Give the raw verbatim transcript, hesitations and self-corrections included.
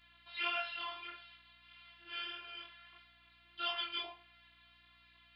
Sur la sangle, le... dans le dos.